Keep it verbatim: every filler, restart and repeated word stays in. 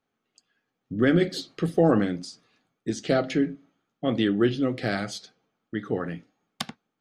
Remick's performance is captured on the original cast recording.